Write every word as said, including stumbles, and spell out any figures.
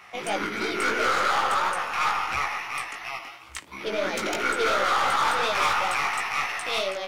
That guy's easy to get out. He didn't like that. He didn't like that. He didn't like that. Anyway.